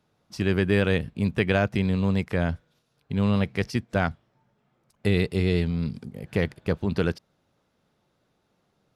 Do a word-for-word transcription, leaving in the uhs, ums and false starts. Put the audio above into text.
farceli vedere integrati in un'unica, in un'unica città, e, e che, che appunto è la